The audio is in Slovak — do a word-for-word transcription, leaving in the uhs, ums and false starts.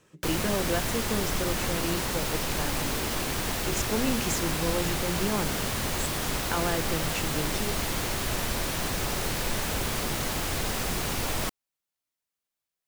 Príbehov dvadsiateho storočia rýchlo odchádzajú. Ich spomienky sú dôležité nielen pre nás, ale aj pre naše deti.